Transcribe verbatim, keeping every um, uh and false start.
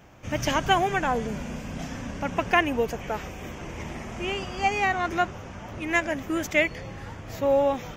मैं चाहता हूँ मैं डाल दूँ, पर पक्का नहीं बोल सकता। ये ये यार मतलब इन अ कंफ्यूज स्टेट। सो